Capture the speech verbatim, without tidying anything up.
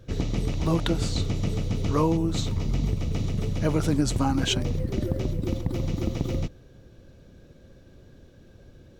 lotus, rose, everything is vanishing.